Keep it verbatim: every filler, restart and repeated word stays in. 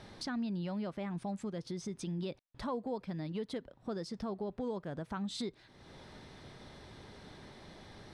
上面你拥有非常丰富的知识经验，透过可能 YouTube 或者是透过部落格的方式